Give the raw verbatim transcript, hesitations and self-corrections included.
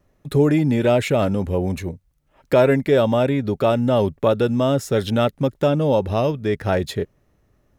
થોડી નિરાશા અનુભવું છું, કારણ કે અમારી દુકાનના ઉત્પાદનમાં સર્જનાત્મકતાનો અભાવ દેખાય છે.